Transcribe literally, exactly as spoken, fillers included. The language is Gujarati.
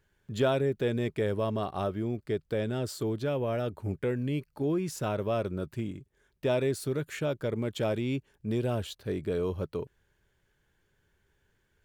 જ્યારે તેને કહેવામાં આવ્યું કે તેના સોજાવાળા ઘૂંટણની કોઈ સારવાર નથી ત્યારે સુરક્ષા કર્મચારી નિરાશ થઈ ગયો હતો.